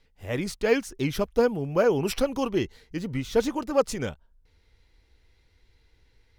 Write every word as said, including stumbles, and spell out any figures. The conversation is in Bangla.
হ্যারি স্টাইলস এই সপ্তাহে মুম্বাইয়ে অনুষ্ঠান করবে, এ যে বিশ্বাসই করতে পারছি না!